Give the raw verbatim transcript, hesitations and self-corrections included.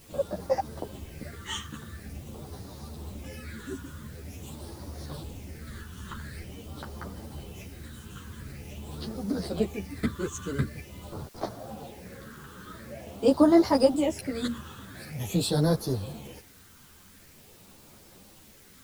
ايه كل الحاجات دي ايس كريم؟ مفيش يا ناتي.